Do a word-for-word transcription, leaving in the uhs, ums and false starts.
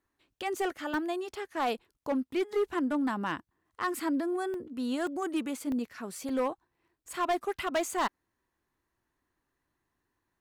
Cancel खालामनायनि थाखाय complete refund दं नामा? आं सानदोंमोन बेयो गुदि बेसेननि खावसेल'। साबायखर थाबाय सार।